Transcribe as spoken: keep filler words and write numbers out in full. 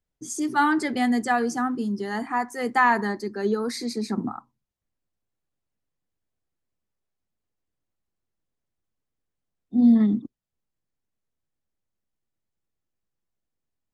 西方这边的教育相比，你觉得它最大的这个优势是什么？嗯